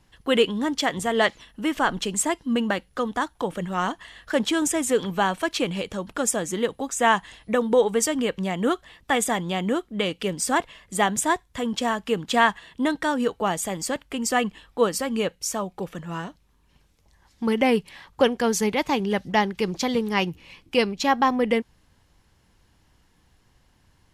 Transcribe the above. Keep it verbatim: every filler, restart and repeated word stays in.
quy định ngăn chặn gian lận, vi phạm chính sách, minh bạch công tác cổ phần hóa, khẩn trương xây dựng và phát triển hệ thống cơ sở dữ liệu quốc gia đồng bộ với doanh nghiệp nhà nước, tài sản nhà nước để kiểm soát, giám sát, thanh tra, kiểm tra, nâng cao hiệu quả sản xuất kinh doanh của doanh nghiệp sau cổ phần hóa. Mới đây, quận Cầu Giấy đã thành lập đoàn kiểm tra liên ngành, kiểm tra ba mươi đơn